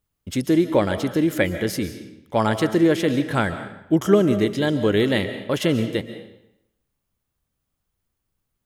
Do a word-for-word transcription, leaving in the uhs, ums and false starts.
खंयची तरी कोणाची तरी फँटसी, कोणाचें तरी अशें लिखाण, उठलो न्हिदेंतल्यान बरयलें, अशें न्ही तें.